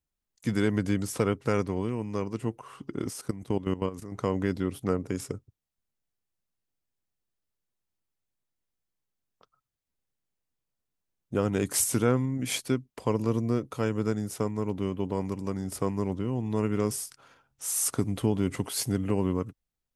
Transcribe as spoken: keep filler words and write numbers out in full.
Gidiremediğimiz talepler de oluyor. Onlar da çok e, sıkıntı oluyor, bazen kavga ediyoruz neredeyse. Yani ekstrem işte paralarını kaybeden insanlar oluyor, dolandırılan insanlar oluyor. Onlara biraz sıkıntı oluyor, çok sinirli oluyorlar.